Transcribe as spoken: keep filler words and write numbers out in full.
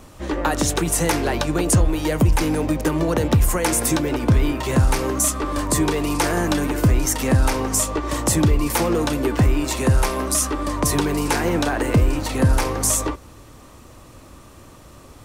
I just pretend like you ain't told me everything, and we've done more than be friends. Too many bait girls, too many man know your face girls, too many following your page girls, too many lying about their age girls.